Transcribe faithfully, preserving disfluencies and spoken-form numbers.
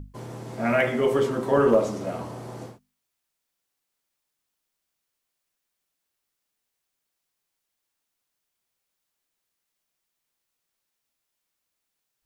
And I can go for some recorder lessons now.